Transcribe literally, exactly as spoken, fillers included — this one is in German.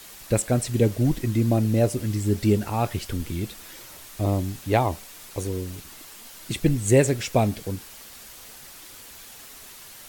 das Ganze wieder gut, indem man mehr so in diese D N A-Richtung geht. Ähm, ja, also ich bin sehr, sehr gespannt und